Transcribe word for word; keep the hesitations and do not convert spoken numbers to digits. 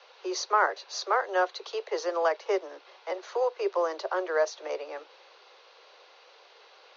He's smart, smart enough to keep his intellect hidden and fool people into underestimating him.